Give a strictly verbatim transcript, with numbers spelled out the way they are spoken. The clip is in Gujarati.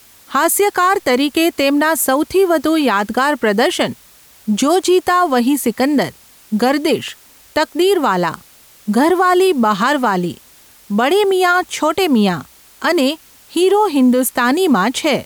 હાસ્યકાર તરીકે તેમના સૌથી વધુ યાદગાર પ્રદર્શન જો જીતા વહી સિકંદર, ગર્દિશ, તકદીરવાલા, ઘરવાલી બહાર વાલી, બડે મિયાં છોટે મિયાં અને હીરો હિન્દુસ્તાનીમાં છે.